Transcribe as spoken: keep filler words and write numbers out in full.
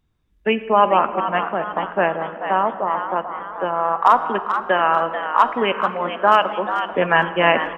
Vislabāk ir meklēt patvērumu telpā, tad uh, atlikt uh, atliekamos darbus, piemēram, ja